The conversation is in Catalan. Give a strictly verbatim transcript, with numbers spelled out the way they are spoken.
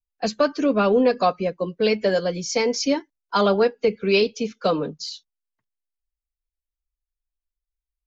Es pot trobar una còpia completa de la llicència a la web de Creative Commons.